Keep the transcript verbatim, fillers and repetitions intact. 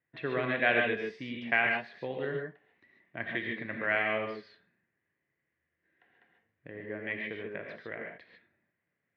to run it out of the C tasks folder. I'm actually just going to browse. There you go, make sure that that's correct.